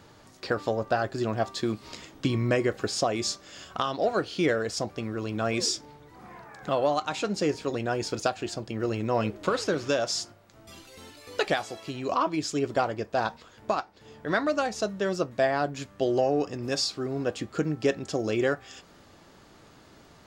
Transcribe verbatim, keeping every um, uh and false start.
careful with that because you don't have to be mega precise. Um, over here is something really nice. Oh, well, I shouldn't say it's really nice, but it's actually something really annoying. First, there's this. The castle key. You obviously have got to get that. But remember that I said there was a badge below in this room that you couldn't get until later?